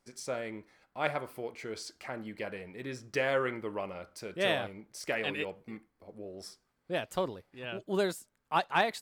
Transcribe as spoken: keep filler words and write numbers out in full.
It's saying, I have a fortress, can you get in? It is daring the runner to yeah. try and scale and your it, walls. Yeah, totally. Yeah. Well, there's, I, I actually,